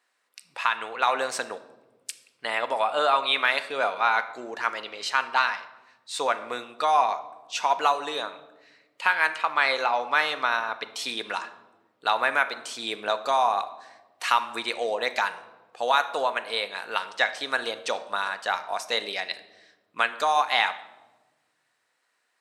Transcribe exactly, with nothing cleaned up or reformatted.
พานุเล่าเรื่องสนุกแนก็บอกว่าเออเอางี้ไหมคือแบบว่ากูทำแอนิเมชันได้ส่วนมึงก็ชอบเล่าเรื่องถ้างั้นทำไมเราไม่มาเป็นทีมล่ะเราไม่มาเป็นทีมแล้วก็ทำวิดีโอด้วยกันเพราะว่าตัวมันเองอ่ะหลังจากที่มันเรียนจบมาจากออสเตรเลียเนี่ยมันก็แอบ